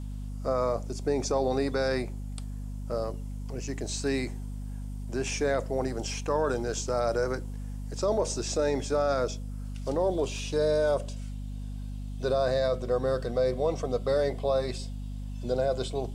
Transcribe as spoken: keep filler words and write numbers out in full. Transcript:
uh, that's being sold on eBay. Uh, as you can see, this shaft won't even start in this side of it. It's almost the same size. A normal shaft that I have that are American made, one from the bearing place, and then I have this little